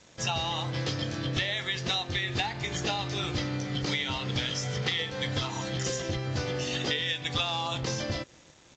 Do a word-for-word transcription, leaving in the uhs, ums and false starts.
There is nothing that can stop them. We are the best in the clocks. In the clocks.